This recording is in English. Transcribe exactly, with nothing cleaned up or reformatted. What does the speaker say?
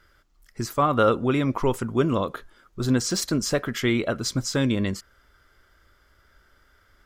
His father, William Crawford Winlock, was an assistant secretary at the Smithsonian Institution.